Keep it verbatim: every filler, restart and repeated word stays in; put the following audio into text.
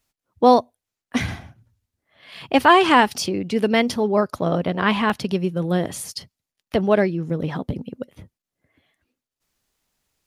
Well, if I have to do the mental workload and I have to give you the list, then what are you really helping me with?